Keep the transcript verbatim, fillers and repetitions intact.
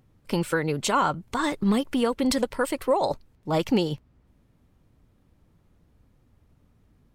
Looking for a new job, but might be open to the perfect role, like me.